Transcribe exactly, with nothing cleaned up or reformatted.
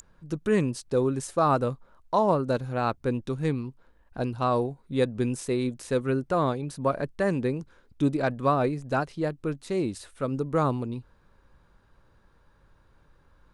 The prince told his father all that had happened to him and how he had been saved several times by attending to the advice that he had purchased from the Brahmani.